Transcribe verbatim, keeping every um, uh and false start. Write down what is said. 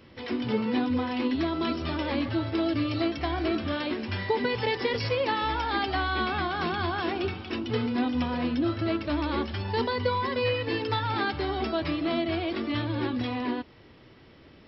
Luna mai ia mai stai, cu florile tale dai, cu petreceri și alai. Luna mai nu pleca, că mă doare inima după tinerețea mea.